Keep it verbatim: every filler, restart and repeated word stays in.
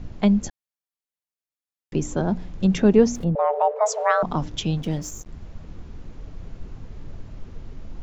and officer introduced in the latest round of changes.